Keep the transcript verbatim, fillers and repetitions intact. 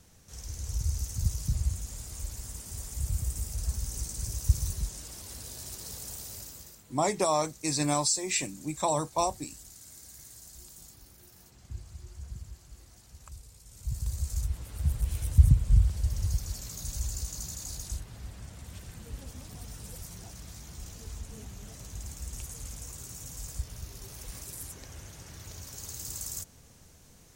My dog is an Alsatian. We call her Poppy.